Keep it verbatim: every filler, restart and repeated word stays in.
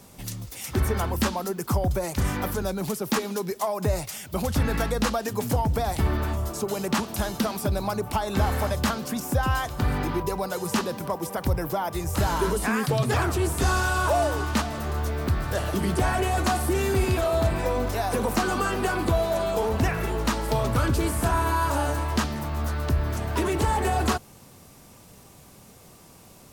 It's in I'm a film, I know the call back. I feel like me who's a fame, no be all that. But watching the bag, everybody go fall back. So when the good time comes and the money pile up for the countryside, they be there when I will see the people we stack for the ride inside. They go see me for countryside. You be there, they go see me, oh. Yeah. They go follow man, them go. Oh. For countryside. You be there, they go.